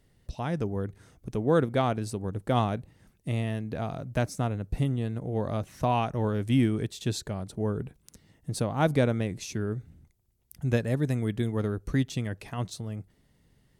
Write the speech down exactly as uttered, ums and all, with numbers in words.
apply the word, but the word of God is the word of God, and uh, that's not an opinion or a thought or a view. It's just God's word. And so I've got to make sure that everything we're doing, whether we're preaching or counseling,